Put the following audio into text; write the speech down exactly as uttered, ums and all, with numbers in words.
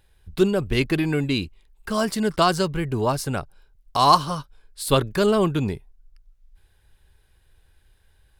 తున్న bakery నుండి కాల్చిన తాజా బ్రెడ్ వాసన ఆహా స్వర్గంలా ఉంటుంది.